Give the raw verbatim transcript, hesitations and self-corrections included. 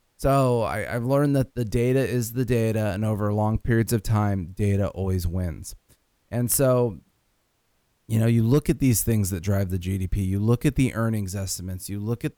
So I, I've learned that the data is the data, and over long periods of time, data always wins. And so, you know, you look at these things that drive the G D P, you look at the earnings estimates, you look at